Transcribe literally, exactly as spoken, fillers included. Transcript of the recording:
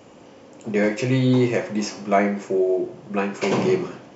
they actually have this blindfold blindfold game ah